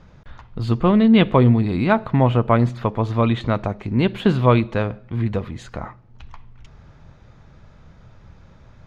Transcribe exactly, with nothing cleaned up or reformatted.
Zupełnie nie pojmuję, jak może państwo pozwolić na takie nieprzyzwoite widowiska.